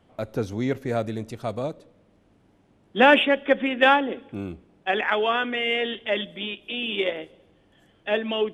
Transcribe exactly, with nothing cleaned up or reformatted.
التزوير في هذه الانتخابات؟ لا شك في ذلك. م. العوامل البيئية الموجودة